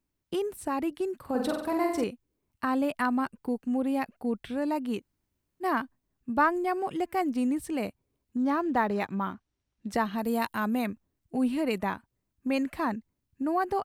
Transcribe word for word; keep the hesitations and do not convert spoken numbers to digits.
ᱤᱧ ᱥᱟᱹᱨᱤᱜᱤᱧ ᱠᱷᱚᱡᱚᱜ ᱠᱟᱱᱟ ᱡᱮ ᱟᱞᱮ ᱟᱢᱟᱜ ᱠᱩᱠᱢᱩ ᱨᱮᱭᱟᱜ ᱠᱩᱴᱨᱟᱹ ᱞᱟᱹᱜᱤᱫ ᱱᱟ ᱵᱟᱝ ᱧᱟᱢᱚᱜ ᱞᱮᱠᱟᱱ ᱡᱤᱱᱤᱥ ᱞᱮ ᱧᱟᱢ ᱫᱟᱲᱮᱭᱟᱜ ᱢᱟ ᱡᱟᱦᱟᱸ ᱨᱮᱭᱟᱜ ᱟᱢᱮᱢ ᱩᱭᱦᱟᱹᱨ ᱮᱫᱟ, ᱢᱮᱱᱠᱷᱟᱱ ᱱᱚᱶᱟ ᱫᱚ